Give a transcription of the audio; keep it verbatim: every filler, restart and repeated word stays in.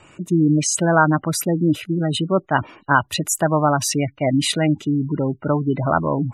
kdy myslela na poslední chvíle života a představovala si, jaké myšlenky jí budou proudit hlavou,